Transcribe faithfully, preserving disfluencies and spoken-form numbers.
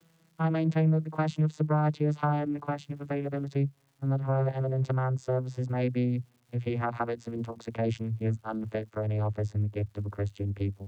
I maintain that the question of sobriety is higher than the question of availability, and that however eminent a man's services may be, if he have habits of intoxication, he is unfit for any office in the gift of a Christian people.